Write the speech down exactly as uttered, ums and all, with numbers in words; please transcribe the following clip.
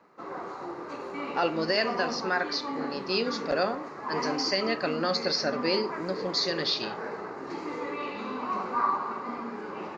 El model dels marcs cognitius, però, ens ensenya que el nostre cervell no funciona així.